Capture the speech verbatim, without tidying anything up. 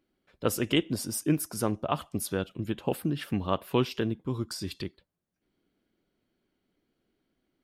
Das Ergebnis ist insgesamt beachtenswert und wird hoffentlich vom Rat vollständig berücksichtigt.